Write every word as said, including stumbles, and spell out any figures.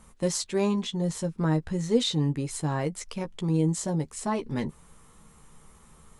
The strangeness of my position besides kept me in some excitement.